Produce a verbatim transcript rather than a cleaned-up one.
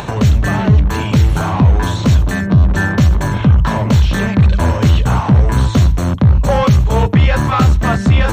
und bald die Faust. Kommt, steckt euch aus und probiert, was passiert,